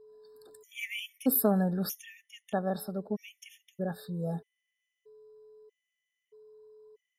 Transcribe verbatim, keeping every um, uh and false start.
che sono illustrati attraverso documenti e fotografie.